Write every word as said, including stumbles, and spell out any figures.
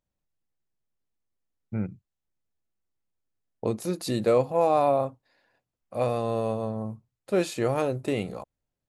嗯，我自己的话，呃，最喜欢的电影哦。